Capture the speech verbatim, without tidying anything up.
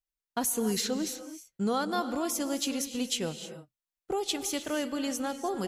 Ослышалась, но она бросила через плечо. Впрочем, все трое были знакомы,